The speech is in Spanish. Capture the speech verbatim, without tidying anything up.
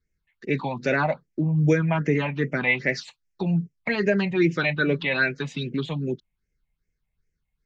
Encontrar un buen material de pareja es completamente diferente a lo que era antes, incluso